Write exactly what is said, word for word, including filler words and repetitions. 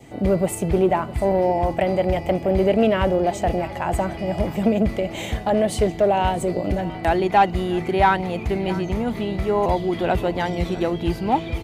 Due possibilità, o prendermi a tempo indeterminato o lasciarmi a casa, e ovviamente hanno scelto la seconda. All'età di tre anni e tre mesi di mio figlio ho avuto la sua diagnosi di autismo.